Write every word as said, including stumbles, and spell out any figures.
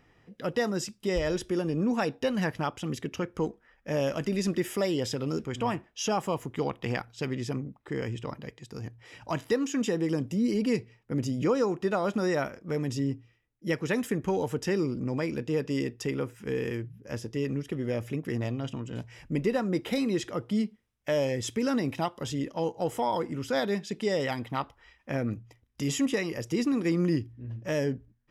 Og dermed giver jeg alle spillerne, nu har I den her knap, som I skal trykke på, øh, og det er ligesom det flag, jeg sætter ned på historien. Mm. Sørg for at få gjort det her, så vi ligesom kører historien det rigtige sted hen. Og dem synes jeg i virkeligheden, de er ikke, hvad man siger, jo jo, det er der også noget, jeg, hvad man siger, jeg kunne sagtens finde på at fortælle normalt, at det her, det er tale of, øh, altså det, nu skal vi være flinke ved hinanden og sådan noget. Men det der mekanisk at give øh, spillerne en knap og sige, og, og for at illustrere det, så giver jeg jer en knap. Um, det synes jeg, altså det er sådan en rimelig, mm. øh,